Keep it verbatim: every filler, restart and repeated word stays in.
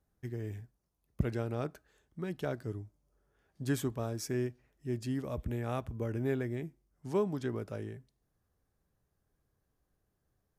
गए हैं। प्रजानाथ, मैं क्या करूं? जिस उपाय से ये जीव अपने आप बढ़ने लगें वो मुझे बताइए।